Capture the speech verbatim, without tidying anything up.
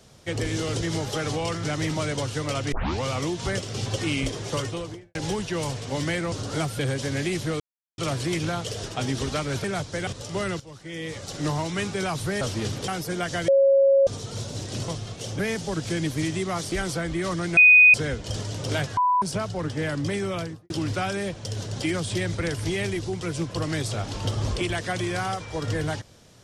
He tenido el mismo fervor, la misma devoción a la Virgen de Guadalupe y sobre todo vienen muchos gomeros desde Tenerife o de otras islas a disfrutar de la espera. Bueno, pues que nos aumente la fe, alcance la calidad. Fe porque en definitiva confianza en Dios no hay nada que hacer. La esperanza porque en medio de las dificultades Dios siempre es fiel y cumple sus promesas. Y la caridad porque es la